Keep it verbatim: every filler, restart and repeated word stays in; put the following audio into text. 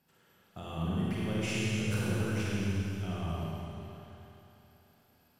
uh, manipulation, coercion, um,